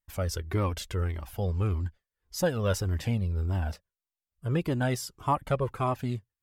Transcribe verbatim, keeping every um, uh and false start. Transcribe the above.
sacrifice a goat during a full moon, slightly less entertaining than that. I make a nice hot cup of coffee,